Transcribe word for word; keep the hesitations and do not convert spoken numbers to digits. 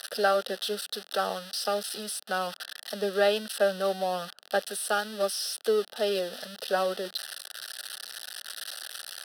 cloud had drifted down southeast now, and the rain fell no more, but the sun was still pale and clouded.